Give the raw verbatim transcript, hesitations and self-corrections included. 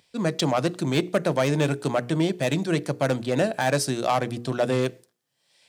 மற்றும் அதற்கு மேற்பட்ட வயதினருக்கு மட்டுமே பரிந்துரைக்கப்படும் என அரசு அறிவித்துள்ளது.